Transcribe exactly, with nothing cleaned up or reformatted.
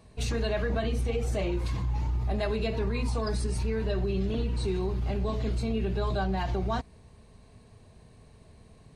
Make sure that everybody stays safe and that we get the resources here that we need to, and we'll continue to build on that. The one